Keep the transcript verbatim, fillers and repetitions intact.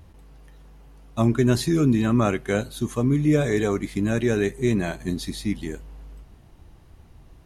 Aunque nacido en Dinamarca, su familia era originaria de Enna en Sicilia.